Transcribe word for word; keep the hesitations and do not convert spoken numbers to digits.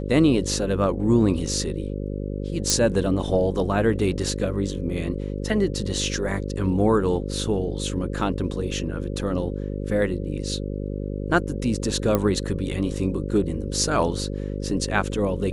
Then he had said about ruling his city. He had said that on the whole, the latter-day discoveries of man tended to distract immortal souls from a contemplation of eternal verities. Not that these discoveries could be anything but good in themselves, since after all they